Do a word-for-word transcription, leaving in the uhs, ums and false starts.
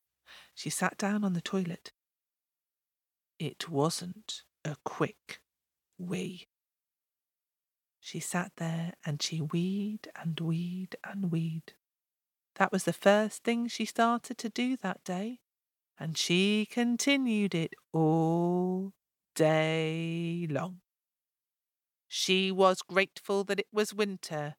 She sat down on the toilet. It wasn't a quick wee. She sat there and she weed and weed and weed. That was the first thing she started to do that day, and she continued it all day long. She was grateful that it was winter